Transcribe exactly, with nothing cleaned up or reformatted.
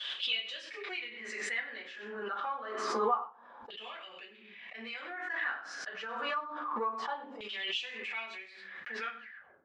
He had just completed his examination when the hall lights flew up. The door opened, and the owner of the house, a jovial, rotund figure in shirt and trousers, presented